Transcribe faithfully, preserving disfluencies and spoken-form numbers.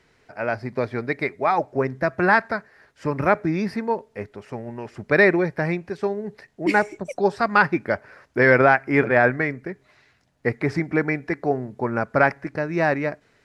a la situación de que, wow, cuenta plata, son rapidísimos, estos son unos superhéroes, esta gente son una cosa mágica, de verdad, y realmente es que simplemente con, con la práctica diaria